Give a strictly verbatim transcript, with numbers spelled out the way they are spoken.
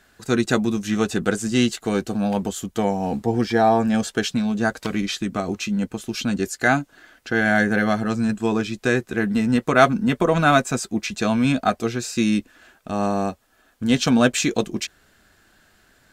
ktorí ťa budú v živote brzdiť kvôli tomu, lebo sú to bohužiaľ neúspešní ľudia, ktorí išli iba učiť neposlušné decká, čo je aj treba hrozne dôležité. Neporovnávať sa s učiteľmi a to, že si uh, v niečom lepší od učiteľov.